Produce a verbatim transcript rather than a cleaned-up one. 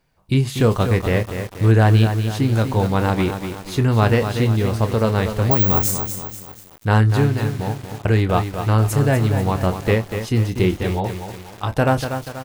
一生かけて無駄に神学を学び、死ぬまで真理を悟らない人もいます。何十年も、あるいは何世代にもわたって信じていても、新しく